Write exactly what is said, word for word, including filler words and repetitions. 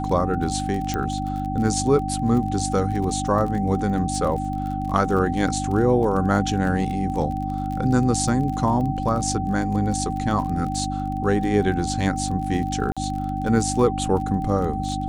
clouded his features, and his lips moved as though he was striving within himself, either against real or imaginary evil. And then the same calm, placid manliness of countenance radiated his handsome features, and his lips were composed.